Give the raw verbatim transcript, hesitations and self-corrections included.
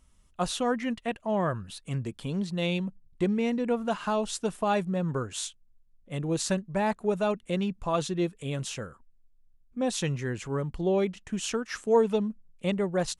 A sergeant-at-arms in the king's name demanded of the House the five members, and was sent back without any positive answer. Messengers were employed to search for them and arrest